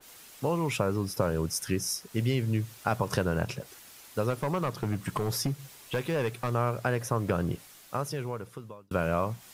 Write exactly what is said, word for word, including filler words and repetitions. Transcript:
Bonjour chers auditeurs et auditrices et bienvenue à Portrait d'un athlète. Dans un format d'entrevue plus concis, j'accueille avec honneur Alexandre Gagné, ancien joueur de football du Val-d'Or